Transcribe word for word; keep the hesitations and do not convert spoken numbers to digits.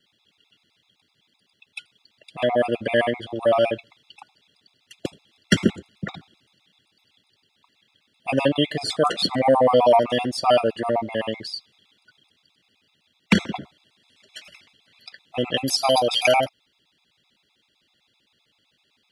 Oh, the bearings will ride. And then you can squirt some more oil on the inside of the drum bearings. And install the shaft.